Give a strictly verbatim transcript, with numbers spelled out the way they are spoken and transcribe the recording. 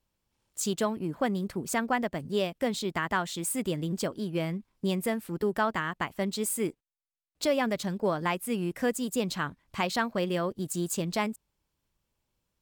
其中与混凝土相关的本业更是达到 十四点零九亿元，年增幅度高达 百分之四。这样的成果来自于科技建厂、台商回流以及前瞻